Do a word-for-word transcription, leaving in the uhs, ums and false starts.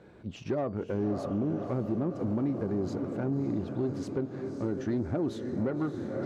Each job is moved, uh, the amount of money that his family is willing to spend on a dream house. Remember,